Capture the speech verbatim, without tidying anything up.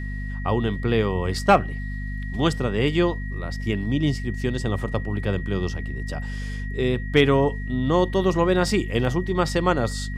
a un empleo estable. Muestra de ello las cien mil inscripciones en la oferta pública de empleo de Osakidetza. Eh, pero no todos lo ven así. En las últimas semanas